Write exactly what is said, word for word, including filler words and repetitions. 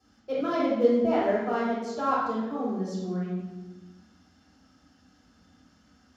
It might have been better if I had stopped at home this morning.